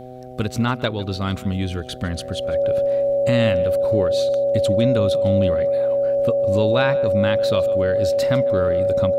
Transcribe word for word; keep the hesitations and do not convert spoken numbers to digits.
But it's not that well designed from a user experience perspective. And, of course, it's Windows only right now. The, the lack of Mac software is temporary. The company